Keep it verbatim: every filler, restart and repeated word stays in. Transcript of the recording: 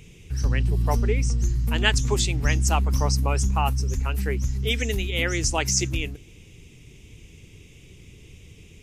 for rental properties, and that's pushing rents up across most parts of the country, even in the areas like Sydney and